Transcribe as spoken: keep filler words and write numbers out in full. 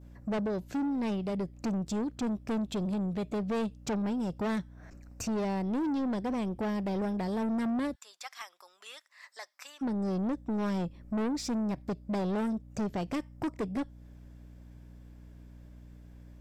và bộ phim này đã được trình chiếu trên kênh truyền hình vê tê vê trong mấy ngày qua. Thì à, nếu như mà các bạn qua Đài Loan đã lâu năm á, thì chắc hẳn cũng biết là khi mà người nước ngoài muốn xin nhập tịch Đài Loan thì phải cấp quốc tịch gốc.